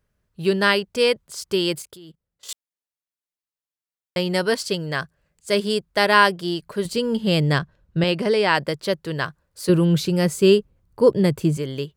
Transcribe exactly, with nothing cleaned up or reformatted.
ꯌꯨꯅꯥꯏꯇꯦꯗ ꯁ꯭ꯇꯦꯠꯁꯀꯤ ꯅꯩꯅꯕꯁꯤꯡꯅ ꯆꯍꯤ ꯇꯔꯥꯒꯤ ꯈꯨꯖꯤꯡ ꯍꯦꯟꯅ ꯃꯦꯘꯥꯂꯌꯥꯗ ꯆꯠꯇꯨꯅ ꯁꯨꯔꯨꯡꯁꯤꯡ ꯑꯁꯤ ꯀꯨꯞꯅ ꯊꯤꯖꯤꯜꯂꯤ꯫